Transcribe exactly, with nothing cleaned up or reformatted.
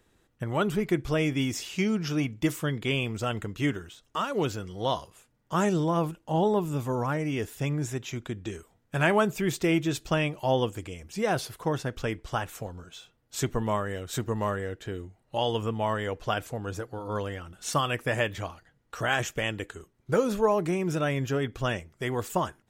And once we could play these hugely different games on computers, I was in love. I loved all of the variety of things that you could do. And I went through stages playing all of the games. Yes, of course I played platformers. Super Mario, Super Mario two, all of the Mario platformers that were early on. Sonic the Hedgehog, Crash Bandicoot. Those were all games that I enjoyed playing. They were fun.